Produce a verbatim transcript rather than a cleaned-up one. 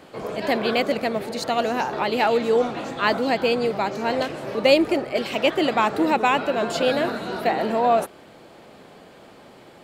التمرينات اللي كان المفروض يشتغلوا عليها اول يوم عادوها تاني وبعتوها لنا، وده يمكن الحاجات اللي بعتوها بعد ما مشينا، فاللي هو